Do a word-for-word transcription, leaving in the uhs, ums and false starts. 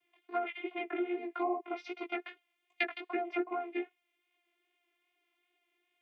Właściwie nie kryje koło prostytutek, jak cukrujące głębie.